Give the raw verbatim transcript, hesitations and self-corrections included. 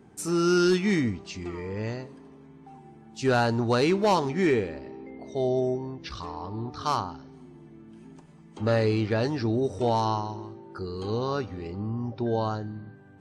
思欲绝，卷帷望月空长叹。美人如花隔云端。